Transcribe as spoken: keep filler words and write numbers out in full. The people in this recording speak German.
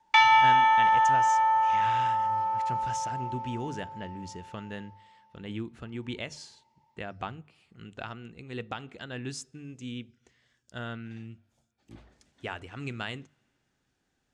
Ähm, eine etwas, ja, ich möchte schon fast sagen, dubiose Analyse von, den, von, der U, von U B S, der Bank. Und da haben irgendwelche Bankanalysten, die, ähm, ja, die haben gemeint,